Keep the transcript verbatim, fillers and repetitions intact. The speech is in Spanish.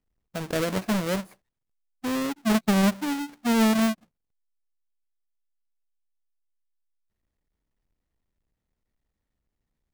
con todos los amigos.